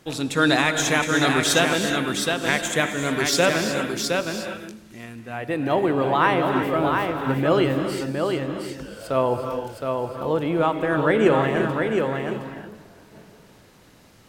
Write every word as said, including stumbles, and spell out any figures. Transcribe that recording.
And turn to Acts chapter number seven. Number seven. Acts chapter number seven. Number seven. And I didn't know we were live in front of the millions. The millions. So, so hello to you out there in Radio Land. Radio Land.